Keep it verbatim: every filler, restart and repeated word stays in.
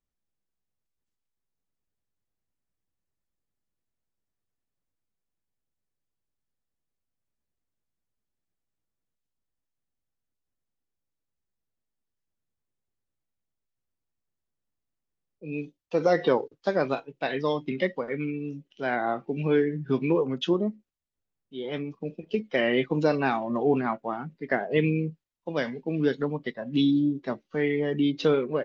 Ừ, thật ra kiểu chắc là dạ, tại do tính cách của em là cũng hơi hướng nội một chút ấy, thì em không không thích cái không gian nào nó ồn ào quá. Kể cả em không phải một công việc đâu mà kể cả đi cà phê hay đi chơi cũng vậy,